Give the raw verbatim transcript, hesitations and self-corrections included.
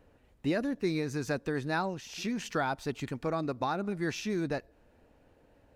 The other thing is, is that there's now shoe straps that you can put on the bottom of your shoe that